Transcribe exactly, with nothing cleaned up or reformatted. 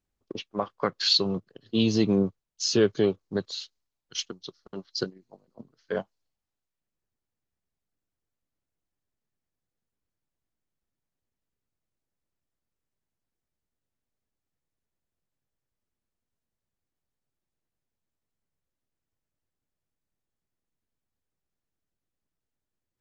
Ich mache praktisch so einen riesigen Zirkel mit bestimmt so fünfzehn Übungen ungefähr.